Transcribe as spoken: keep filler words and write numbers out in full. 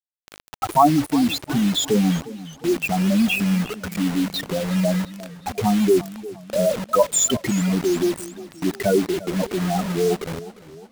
I finally finished King Storm, which I mentioned a few weeks ago, and then I kind of uh, got stuck in the middle with, with COVID and not being out walking.